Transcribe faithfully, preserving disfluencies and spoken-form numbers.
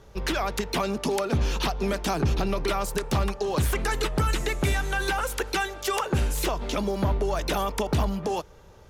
Clot it on toll, hot metal and no glass the pan hole. Sick of you run the game, no lost the control. Suck your mama boy, down up and boy.